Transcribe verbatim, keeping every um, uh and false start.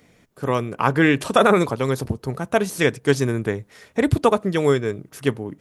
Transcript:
그런 악을 처단하는 과정에서 보통 카타르시스가 느껴지는데 해리포터 같은 경우에는 그게 뭐